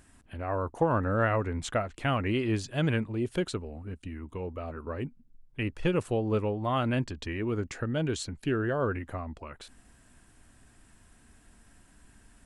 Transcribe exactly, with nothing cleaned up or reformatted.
And our coroner out in Scott County is eminently fixable, if you go about it right. A pitiful little non-entity with a tremendous inferiority complex.